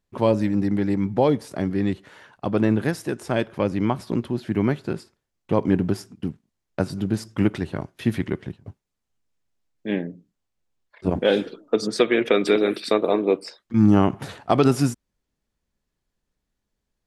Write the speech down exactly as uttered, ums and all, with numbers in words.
quasi, in dem wir leben, beugst ein wenig, aber den Rest der Zeit quasi machst und tust, wie du möchtest, glaub mir, du bist, du, also du bist glücklicher, viel, viel glücklicher. Hm. So. Ja, also das ist auf jeden Fall ein sehr, sehr interessanter Ansatz. Ja, aber das ist